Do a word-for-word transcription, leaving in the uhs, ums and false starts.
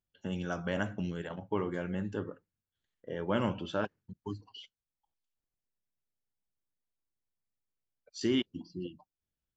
en las venas, como diríamos coloquialmente, pero eh, bueno, tú sabes. Sí, sí.